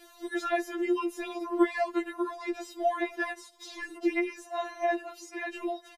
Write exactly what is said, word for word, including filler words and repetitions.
Because I seventy-one sailed away out early this morning. That's two days ahead of schedule.